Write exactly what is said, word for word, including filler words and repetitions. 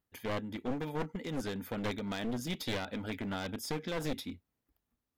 werden die unbewohnten Inseln von der Gemeinde Sitia im Regionalbezirk La City.